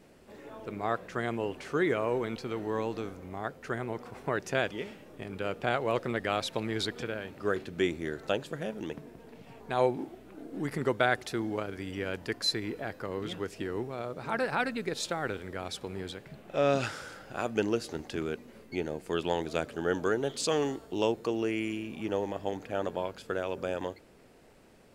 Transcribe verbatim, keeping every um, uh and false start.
The Mark Trammell Trio into the world of Mark Trammell Quartet. Yeah. And uh, Pat, welcome to Gospel Music Today. Great to be here. Thanks for having me. Now, we can go back to uh, the uh, Dixie Echoes yeah. with you. Uh, how did how did you get started in gospel music? Uh, I've been listening to it, you know, for as long as I can remember, and it's sung locally, you know, in my hometown of Oxford, Alabama.